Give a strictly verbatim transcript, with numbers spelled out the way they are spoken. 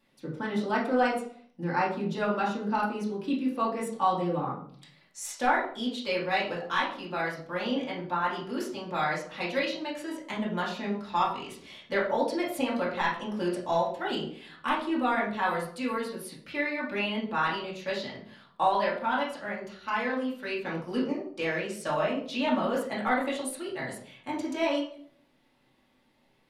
It's replenished electrolytes, and their I Q Joe mushroom coffees will keep you focused all day long. Start each day right with I Q Bar's brain and body boosting bars, hydration mixes, and mushroom coffees. Their ultimate sampler pack includes all three. I Q Bar empowers doers with superior brain and body nutrition. All their products are entirely free from gluten, dairy, soy, G M Os, and artificial sweeteners. And today,